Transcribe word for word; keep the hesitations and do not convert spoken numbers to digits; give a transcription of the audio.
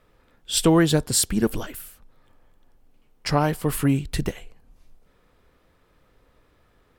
Stories at the speed of life. Try for free today.